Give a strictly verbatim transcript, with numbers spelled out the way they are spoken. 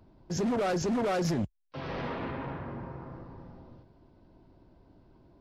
Horizon, horizon.